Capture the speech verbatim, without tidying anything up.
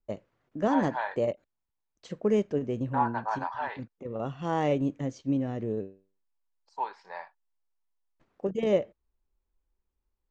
えガーナっはいはい。てチョコレートで日ガーナ、ガーナ、本人にはい。とっては、はい、に馴染みのある。そうですね。ここで、